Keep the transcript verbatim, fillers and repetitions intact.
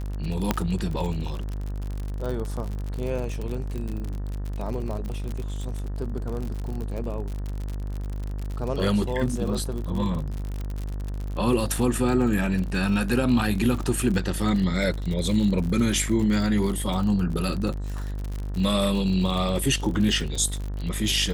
الموضوع كان متعب أوي النهاردة. ايوه فاهمك، هي شغلانة التعامل مع البشر دي خصوصا في الطب كمان بتكون متعبة اوي، كمان هي اطفال زي متعبة ما انت أصلا. بتقول. اه اه الأطفال فعلا، يعني انت نادرا ما هيجيلك طفل بيتفاهم معاك، معظمهم ربنا يشفيهم يعني ويرفع عنهم البلاء ده. ما ما فيش كوجنيشن يا اسطى، ما فيش